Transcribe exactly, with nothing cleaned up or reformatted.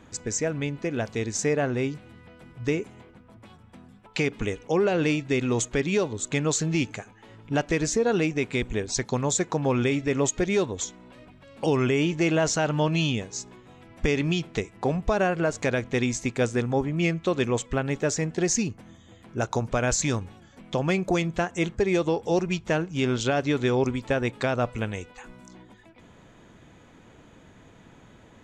especialmente la tercera ley de Kepler o la ley de los periodos, que nos indica: la tercera ley de Kepler se conoce como ley de los periodos o ley de las armonías. Permite comparar las características del movimiento de los planetas entre sí. La comparación toma en cuenta el periodo orbital y el radio de órbita de cada planeta.